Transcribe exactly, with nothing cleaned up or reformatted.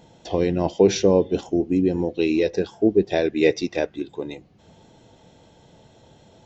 تا ناخوش را به خوبی به موقعیت خوب تربیتی تبدیل کنیم.